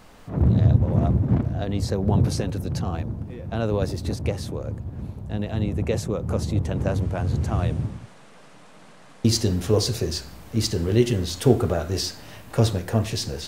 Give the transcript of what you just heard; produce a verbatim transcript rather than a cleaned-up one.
Yeah, well, um, only so one percent of the time, yeah. And otherwise it's just guesswork, and only the guesswork costs you ten thousand pounds a time. Eastern philosophies, Eastern religions talk about this cosmic consciousness.